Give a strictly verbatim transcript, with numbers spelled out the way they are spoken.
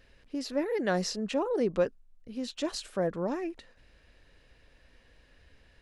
He's very nice and jolly, but he's just Fred Wright.